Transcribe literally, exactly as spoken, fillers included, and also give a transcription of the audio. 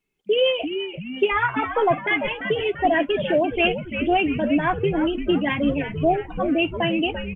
कि क्या आपको लगता है कि इस तरह के शो से जो एक बदलाव की उम्मीद की जा रही है वो हम देख पाएंगे?